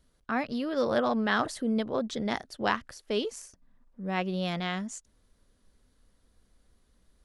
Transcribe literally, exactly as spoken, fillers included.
Aren't you the little mouse who nibbled Jeanette's wax face? Raggedy Ann asked.